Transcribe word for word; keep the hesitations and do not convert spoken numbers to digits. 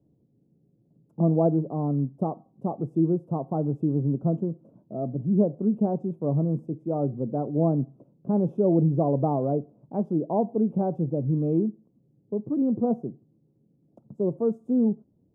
on wide on top top receivers, top five receivers in the country. Uh, but he had three catches for one hundred six yards, but that one kind of showed what he's all about, right? Actually, all three catches that he made were pretty impressive. So the first two